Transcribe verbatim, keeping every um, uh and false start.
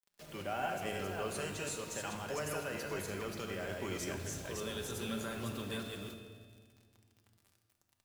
Los dos hechos serán puestos a disposición de autoridades judiciales. Coronel, este es el mensaje contundente.